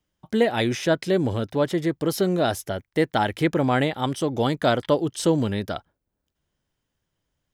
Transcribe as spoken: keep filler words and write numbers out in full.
आपले आयुश्यांतले महत्वाचे जे प्रसंग आसतात ते तारखे प्रमाणें आमचो गोंयकार तो उत्सव मनयता.